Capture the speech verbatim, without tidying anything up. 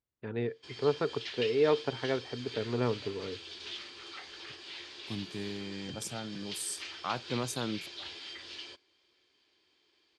يعني أنت مثلًا كنت إيه أكتر حاجة بتحب تعملها وأنت صغير؟ كنت مثلًا بُص، قعدت مثلًا ف